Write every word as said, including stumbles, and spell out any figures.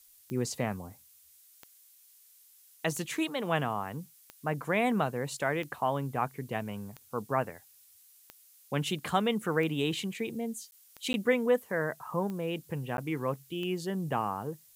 He was family. As the treatment went on, my grandmother started calling Doctor Deming her brother. When she'd come in for radiation treatments, she'd bring with her homemade Punjabi rotis and dal